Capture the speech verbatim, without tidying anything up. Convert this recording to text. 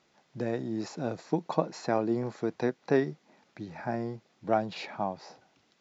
there is a food court selling behind Branch's house